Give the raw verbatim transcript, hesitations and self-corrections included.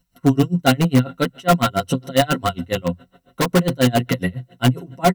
करून तांणी ह्या कच्च्या मालाचो तयार माल केलो, कपडे तयार केले आनी उपाट